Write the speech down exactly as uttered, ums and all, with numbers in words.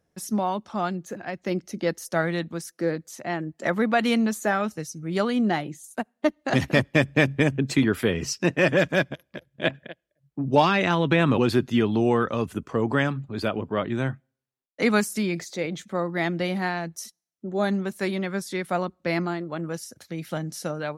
A small pond, I think, to get started was good. And everybody in the South is really nice. To your face. Why Alabama? Was it the allure of the program? Was that what brought you there? It was the exchange program. They had one with the University of Alabama and one with Cleveland. So that